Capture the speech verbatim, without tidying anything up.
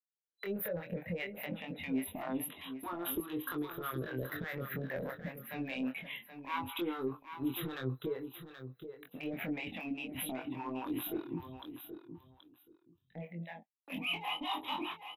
things that we can pay attention to as far as where our food is coming from and the kind of food that we're consuming after we kind of get, kind of get the information we need to start doing with food. I did that.